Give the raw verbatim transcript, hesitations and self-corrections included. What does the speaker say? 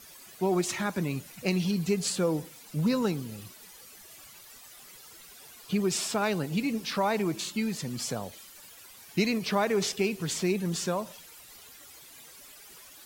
what was happening, and he did so willingly. He was silent. He didn't try to excuse himself. He didn't try to escape or save himself.